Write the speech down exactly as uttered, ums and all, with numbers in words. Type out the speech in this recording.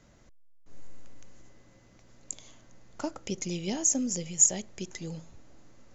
как петлевязом завязать петлю